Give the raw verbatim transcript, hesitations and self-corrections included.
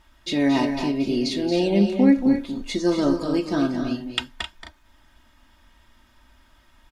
activities remain important to the local economy.